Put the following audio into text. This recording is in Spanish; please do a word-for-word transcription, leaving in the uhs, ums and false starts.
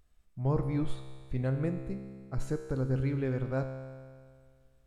Morbius finalmente acepta la terrible verdad.